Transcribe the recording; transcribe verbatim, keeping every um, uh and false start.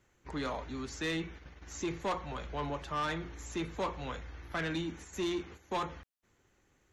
Creole. You will say c'est fort moi. One more time. C'est fort moi. Finally, c'est fort